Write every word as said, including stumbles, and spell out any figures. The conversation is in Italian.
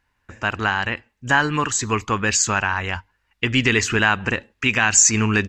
A parlare, Dalmor si voltò verso Araya e vide le sue labbra piegarsi in un